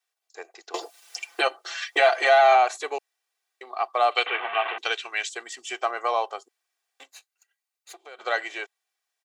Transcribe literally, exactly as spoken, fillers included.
ten titul. Jo, já, já s tebou a práve to mám na tom treťom mieste. Myslím si, že tam je veľa otázník. Super, Dragič, že